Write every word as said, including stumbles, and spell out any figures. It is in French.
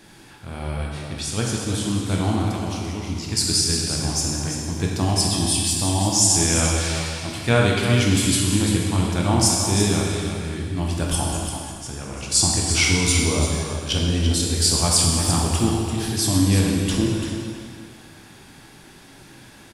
Euh, et puis c'est vrai que cette notion de talent m'interroge toujours. Je me dis, qu'est-ce que c'est le talent? Ça n'est pas une compétence, c'est une substance. C'est, euh, en tout cas, avec lui, je me suis souvenu à quel point le talent, c'était euh, une envie d'apprendre. C'est-à-dire, voilà, je sens quelque chose où euh, jamais il ne se vexera si on me fait un retour. Il fait son miel et tout.